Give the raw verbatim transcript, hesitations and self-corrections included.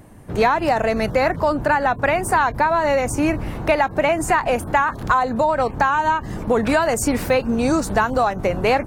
Y arremeter contra la prensa, acaba de decir que la prensa está alborotada, volvió a decir fake news, dando a entender